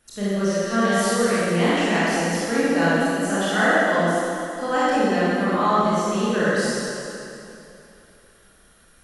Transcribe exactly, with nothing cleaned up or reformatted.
husband was a connoisseur in the anthrax and spring guns and such articles, collecting them from all his neighbors.